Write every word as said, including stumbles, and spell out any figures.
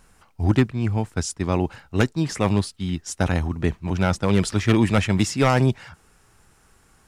hudebního festivalu letních slavností staré hudby. Možná jste o něm slyšeli už v našem vysílání.